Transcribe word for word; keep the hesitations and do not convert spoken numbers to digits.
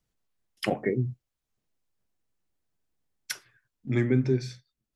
Ok. No inventes.